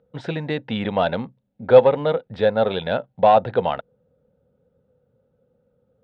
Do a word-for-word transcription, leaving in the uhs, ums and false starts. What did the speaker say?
കൗൺസിലിന്റെ തീരുമാനം ഗവർണർ ജനറലിന് ബാധകമാണ്.